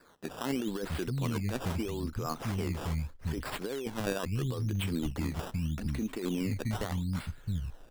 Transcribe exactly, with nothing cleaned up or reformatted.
It finally rested upon a dusty old glass case, fixed very high up above the chimney piece, and containing a clock.